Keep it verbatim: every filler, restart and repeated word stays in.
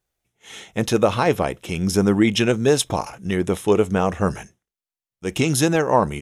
and to the Hivite kings in the region of Mizpah, near the foot of Mount Hermon. The kings and their armies